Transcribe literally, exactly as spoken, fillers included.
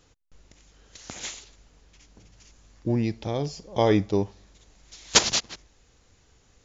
унитаз айдо